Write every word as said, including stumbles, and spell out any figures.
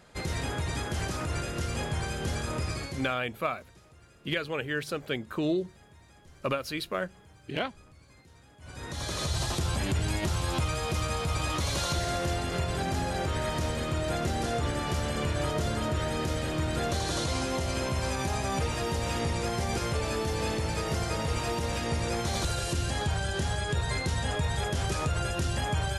nine five. You guys want to hear something cool about C Spire? Yeah.